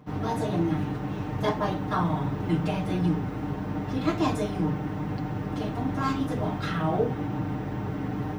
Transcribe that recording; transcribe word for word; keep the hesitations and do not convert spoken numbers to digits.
ว่าจะยังไงจะไปต่อหรือแกจะอยู่คือถ้าแกจะอยู่แกต้องกล้าที่จะบอกเขา